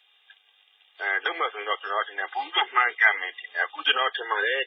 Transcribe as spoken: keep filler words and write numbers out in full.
လုံးမဆိုတော့ကျွန်တော်တင်နေဘူးမှန်ကန်မယ်တင်တယ်အခုကျွန်တော်ထင်ပါတယ်